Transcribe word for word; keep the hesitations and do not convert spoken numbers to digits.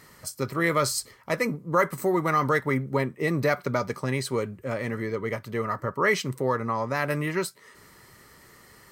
The three of us, I think right before we went on break, we went in depth about the Clint Eastwood uh, interview that we got to do in our preparation for it and all of that. And you just,